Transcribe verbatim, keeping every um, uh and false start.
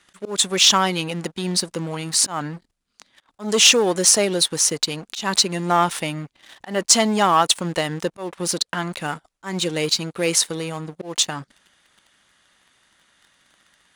water was shining in the beams of the morning sun. On the shore the sailors were sitting, chatting and laughing, and at ten yards from them the boat was at anchor, undulating gracefully on the water.